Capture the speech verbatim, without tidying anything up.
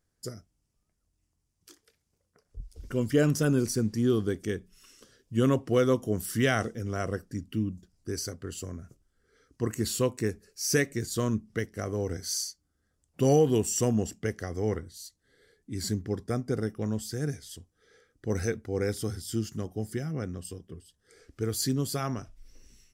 Confianza en el sentido de que yo no puedo confiar en la rectitud de esa persona, porque so que, sé que son pecadores. Todos somos pecadores. Y es importante reconocer eso. Por, por eso Jesús no confiaba en nosotros, pero sí nos ama.